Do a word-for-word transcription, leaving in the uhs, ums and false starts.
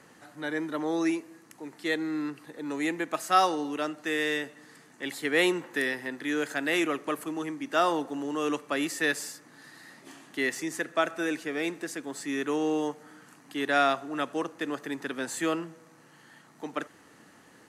Narendra Modi, con quien en noviembre pasado, durante el G veinte en Río de Janeiro, al cual fuimos invitados como uno de los países que sin ser parte del G veinte se consideró que era un aporte a nuestra intervención.